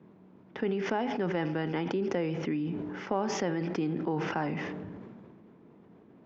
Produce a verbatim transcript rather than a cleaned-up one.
twenty-fifth November nineteen thirty-three, four seventeen oh five.